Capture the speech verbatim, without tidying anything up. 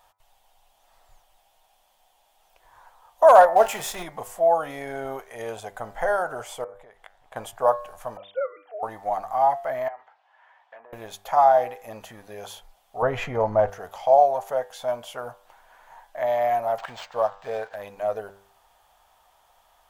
All right, what you see before you is a comparator circuit constructed from a seven forty-one op amp, and it is tied into this ratiometric Hall effect sensor, and I've constructed another